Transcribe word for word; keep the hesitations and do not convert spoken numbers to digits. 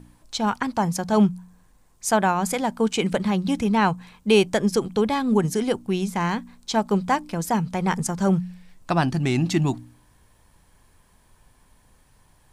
cho an toàn giao thông. Sau đó sẽ là câu chuyện vận hành như thế nào để tận dụng tối đa nguồn dữ liệu quý giá cho công tác kéo giảm tai nạn giao thông. Các bạn thân mến, chuyên mục